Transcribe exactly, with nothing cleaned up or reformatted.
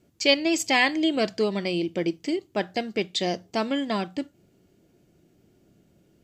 Chennai Stanley மருத்துவமனையில் படித்து பட்டம் பெற்ற தமிழ்நாட்டு